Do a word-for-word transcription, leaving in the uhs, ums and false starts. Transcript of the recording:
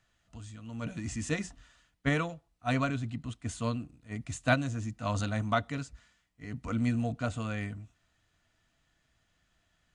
posición número dieciséis, pero hay varios equipos que son eh, que están necesitados de linebackers, eh, por el mismo caso de